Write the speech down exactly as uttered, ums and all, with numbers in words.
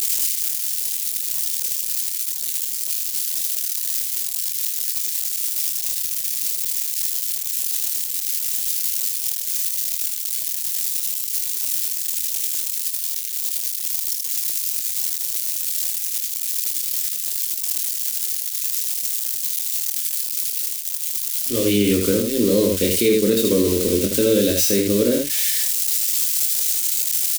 No, y yo creo que no, es que por eso cuando me comentaste lo de las seis horas,